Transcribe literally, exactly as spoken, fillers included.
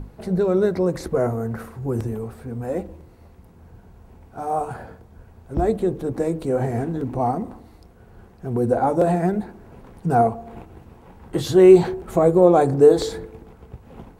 To do a little experiment with you, if you may. Uh, I'd like you to take your hand in palm, and with the other hand, now, you see, if I go like this,